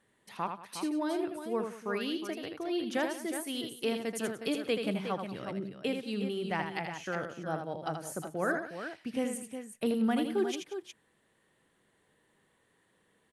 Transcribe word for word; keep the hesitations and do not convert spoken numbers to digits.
talk to one for free, typically, just to see if it's a, if they can help you and if you need that extra level of support, because a money coach